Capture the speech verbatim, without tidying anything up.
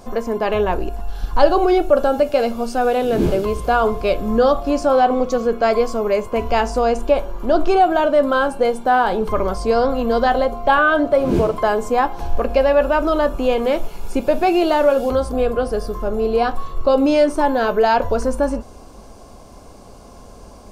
presentar en la vida. Algo muy importante que dejó saber en la entrevista, aunque no quiso dar muchos detalles sobre este caso, es que no quiere hablar de más de esta información y no darle tanta importancia porque de verdad no la tiene. Si Pepe Aguilar o algunos miembros de su familia comienzan a hablar, pues esta situación